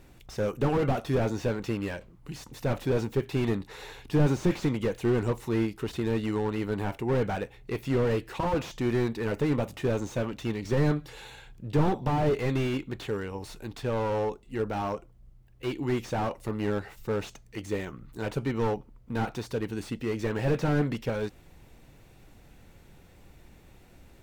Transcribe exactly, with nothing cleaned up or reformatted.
So don't worry about two thousand seventeen yet. We still have two thousand fifteen and two thousand sixteen to get through, and hopefully, Christina, you won't even have to worry about it. If you're a college student and are thinking about the two thousand seventeen exam, don't buy any materials until you're about eight weeks out from your first exam. And I tell people not to study for the C P A exam ahead of time because